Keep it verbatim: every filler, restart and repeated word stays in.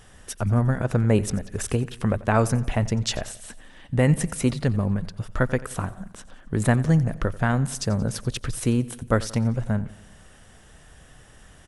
A murmur of amazement escaped from a thousand panting chests. Then succeeded a moment of perfect silence, resembling that profound stillness which precedes the bursting of a thunder.